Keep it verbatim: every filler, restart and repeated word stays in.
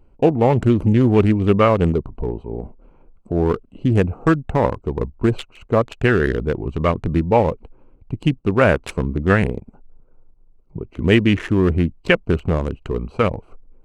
Old Longtooth knew what he was about in the proposal, for he had heard talk of a brisk Scotch terrier that was about to be bought to keep the rats from the grain. But you may be sure he kept this knowledge to himself,